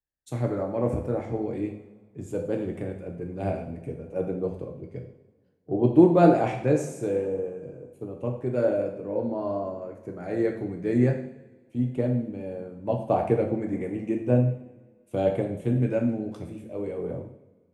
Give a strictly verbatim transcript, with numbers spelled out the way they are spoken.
صاحب العمارة، فطلع هو ايه، الزبال اللي كانت تقدم لها قبل كده، تقدم لاخته قبل كده. وبتدور بقى الاحداث آه، في نطاق كده دراما اجتماعيه كوميديه. في كام آه، مقطع كده كوميدي جميل جدا. فكان فيلم دمه خفيف قوي قوي قوي.